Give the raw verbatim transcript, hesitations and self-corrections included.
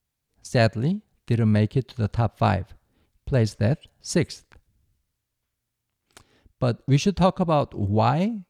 Sadly, didn't make it to the top five, placed at sixth. But we should talk about why